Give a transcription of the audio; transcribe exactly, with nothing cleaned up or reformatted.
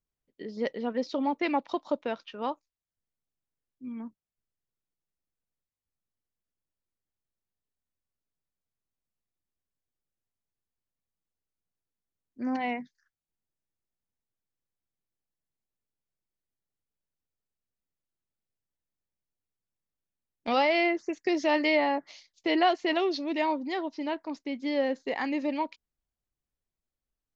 J'ai- J'avais surmonté ma propre peur, tu vois. Mm. Ouais, ouais, c'est ce que j'allais. euh, C'est là, c'est là où je voulais en venir. Au final, quand je t'ai dit, euh, c'est un événement